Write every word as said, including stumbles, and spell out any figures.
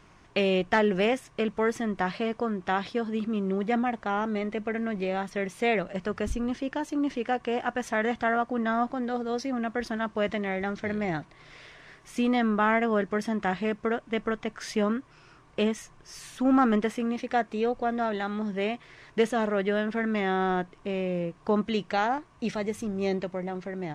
eh, tal vez el porcentaje de contagios disminuya marcadamente, pero no llega a ser cero. ¿Esto qué significa? Significa que a pesar de estar vacunados con dos dosis, una persona puede tener la enfermedad. Sin embargo, el porcentaje de, pro- de protección es sumamente significativo cuando hablamos de desarrollo de enfermedad eh, complicada y fallecimiento por la enfermedad.